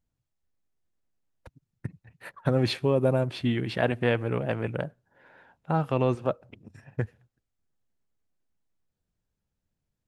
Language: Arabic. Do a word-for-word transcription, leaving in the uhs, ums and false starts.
انا مش فاضي، انا همشي مش عارف يعمل ويعمل بقى. اه خلاص بقى.